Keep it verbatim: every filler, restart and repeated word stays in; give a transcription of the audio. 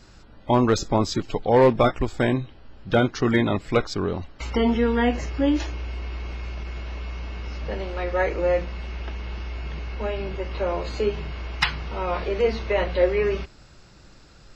unresponsive to oral baclofen, dantrolene, and Flexeril. Extend your legs, please. Extending my right leg, pointing the toe. See, uh, it is bent. I really